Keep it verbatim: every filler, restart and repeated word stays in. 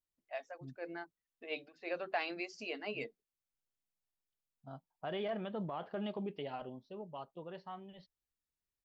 ऐसा कुछ करना, तो एक दूसरे का तो टाइम वेस्ट ही है ना ये। हाँ, अरे यार मैं तो बात करने को भी तैयार हूँ उससे, वो बात तो करे सामने से।